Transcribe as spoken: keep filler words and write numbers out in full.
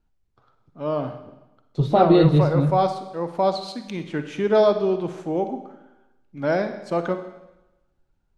Ah, Tu não, sabia eu, fa- disso, eu né? faço, eu faço o seguinte, eu tiro ela do, do fogo, né? Só que eu,